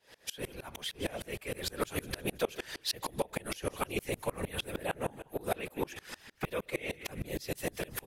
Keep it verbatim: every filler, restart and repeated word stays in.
la posibilidad de que desde los ayuntamientos se convoquen o se organicen colonias de verano, udalecus, pero que también se centren